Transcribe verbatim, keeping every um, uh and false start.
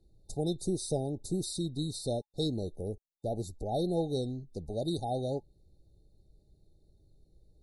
twenty-two song, two C D set, Haymaker. That was Brian Olin, The Bloody Hollow.